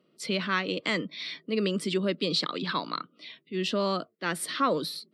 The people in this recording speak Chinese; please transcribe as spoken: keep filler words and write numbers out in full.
C H A N 那个名词就会变小一号嘛。比如说 das Haus